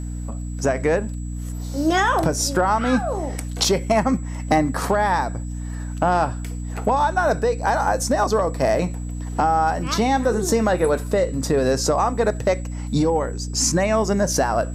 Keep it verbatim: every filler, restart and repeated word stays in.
Is that good? No. Pastrami, no. Jam, and crab. Uh, well, I'm not a big, I don't, snails are okay. Uh, jam doesn't seem like it would fit into this, so I'm gonna pick yours. Snails in the salad.